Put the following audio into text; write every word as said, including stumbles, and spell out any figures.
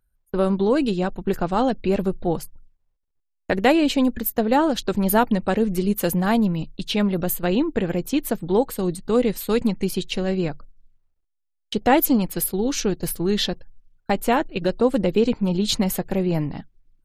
В своем блоге я опубликовала первый пост. Тогда я еще не представляла, что внезапный порыв делиться знаниями и чем-либо своим превратится в блог с аудиторией в сотни тысяч человек. Читательницы слушают и слышат, хотят и готовы доверить мне личное сокровенное.